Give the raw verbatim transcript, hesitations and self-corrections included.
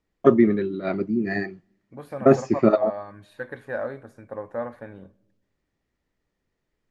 غربي من المدينة يعني. بص انا بس ف بصراحه مش فاكر فيها قوي، بس انت لو تعرف يعني